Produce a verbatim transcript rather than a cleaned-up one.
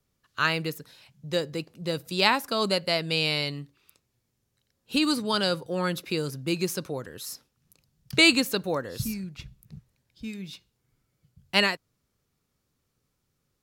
I am just the the the fiasco that that man. He was one of Orange Peel's biggest supporters, biggest supporters, huge, huge, and I.